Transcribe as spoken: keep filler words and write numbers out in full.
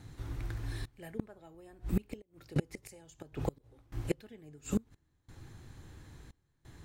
Larun bat gauean Mikelen urtebetetzea ospatuko dugu. Etorri nahi duzu?